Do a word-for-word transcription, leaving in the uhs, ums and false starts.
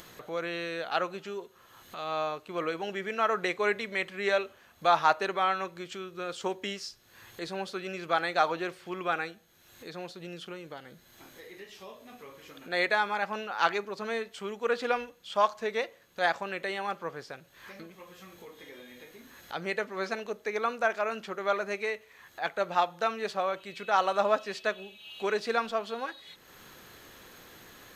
তারপরে আরও কিছু কী বলবো, এবং বিভিন্ন আরও ডেকোরেটিভ মেটেরিয়াল বা হাতের বানানো কিছু শোপিস, এই সমস্ত জিনিস বানাই, কাগজের ফুল বানাই, এই সমস্ত জিনিসগুলো আমি বানাই। না, এটা আমার এখন, আগে প্রথমে শুরু করেছিলাম শখ থেকে, তো এখন এটাই আমার প্রফেশন। আমি এটা প্রফেশন করতে গেলাম তার কারণ ছোটোবেলা থেকে একটা ভাবতাম যে সবাই কিছুটা আলাদা হওয়ার চেষ্টা করেছিলাম সবসময়,